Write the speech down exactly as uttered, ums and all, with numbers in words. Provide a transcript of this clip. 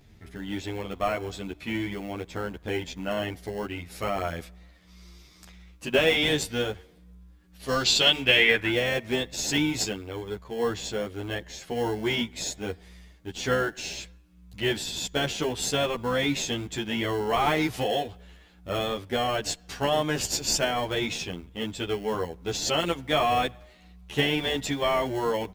If you're using one of the Bibles in the pew, you'll want to turn to page nine forty-five. Today is the first Sunday of the Advent season. Over the course of the next four weeks, the, the church gives special celebration to the arrival of God's promised salvation into the world. The Son of God came into our world